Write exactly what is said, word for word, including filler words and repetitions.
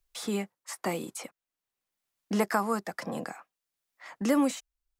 Пхи стоите. Для кого эта книга? Для мужчин.